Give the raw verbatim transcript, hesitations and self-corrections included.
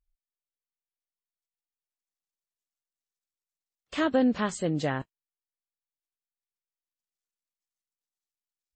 Cabin passenger.